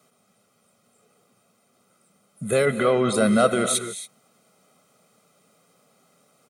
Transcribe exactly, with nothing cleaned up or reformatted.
There goes another